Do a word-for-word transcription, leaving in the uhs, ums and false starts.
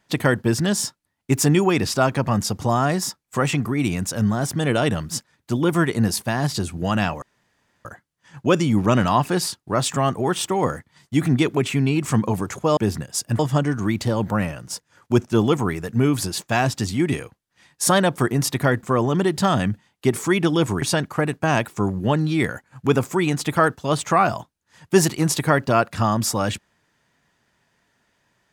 Instacart Business? It's a new way to stock up on supplies, fresh ingredients, and last-minute items delivered in as fast as one hour. Whether you run an office, restaurant, or store, you can get what you need from over twelve business and twelve hundred retail brands with delivery that moves as fast as you do. Sign up for Instacart for a limited time. Get free delivery, percent credit back for one year with a free Instacart Plus trial. Visit instacart dot com slash